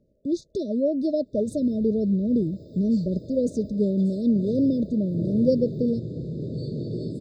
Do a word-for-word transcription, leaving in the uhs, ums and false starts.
ಇಷ್ಟು ಅಯೋಗ್ಯವಾಗಿ ಕೆಲಸ ಮಾಡಿರೋದು ನೋಡಿ ನಂಗೆ ಬರ್ತಿರೋ ಸಿಟ್ಟಿಗೆ ನಾನು ಏನು ಮಾಡ್ತೀನೋ ನನಗೆ ಗೊತ್ತಿಲ್ಲ.